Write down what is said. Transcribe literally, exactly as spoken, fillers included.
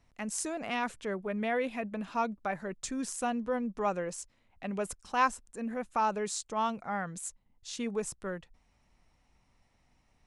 And soon after, when Mary had been hugged by her two sunburned brothers and was clasped in her father's strong arms, she whispered,